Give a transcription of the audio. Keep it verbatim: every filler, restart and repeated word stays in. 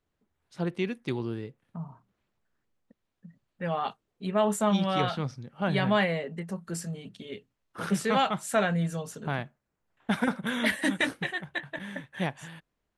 されているっていうことで、あ、では、岩尾さんいい気がしはますね。はいはい。山へデトックスに行き、私はさらに依存すると。はい。いや、